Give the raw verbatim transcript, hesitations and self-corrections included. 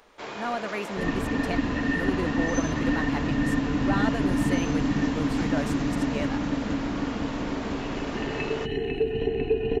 No other reason than discontent, a little bit of boredom and a bit of unhappiness, rather than seeing whether you can work through those things together.